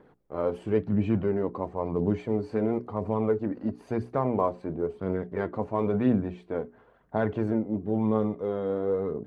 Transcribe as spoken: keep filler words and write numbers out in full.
Ee, sürekli bir şey dönüyor kafanda. Bu şimdi senin kafandaki bir iç sesten bahsediyorsun. Hani ya kafanda değildi işte. Herkesin bulunan